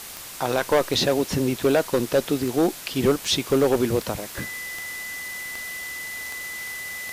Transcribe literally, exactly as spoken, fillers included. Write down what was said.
Halakoak ezagutzen dituela kontatu digu kirol psikologo bilbotarrak.